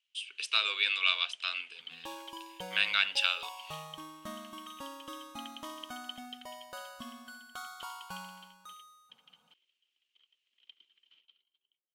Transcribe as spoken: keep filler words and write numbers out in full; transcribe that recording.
he estado viéndola bastante, me, me ha enganchado.